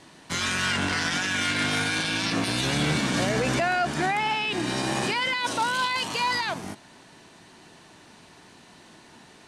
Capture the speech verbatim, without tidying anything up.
There we go, Green! Get him, boy! Get him!